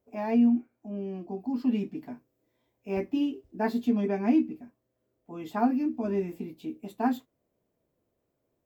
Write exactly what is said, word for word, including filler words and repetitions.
e hai un, un concurso de hípica e a ti dáseche moi ben a hípica, pois alguén pode dicirche, estás